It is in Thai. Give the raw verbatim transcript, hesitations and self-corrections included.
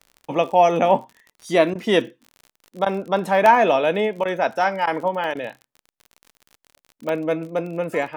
ละครแล้วเขียนผิดมันมันใช้ได้เหรอแล้วนี่บริษัทจ้างงานเข้ามาเนี่ยมันมันมันมันเสียหาย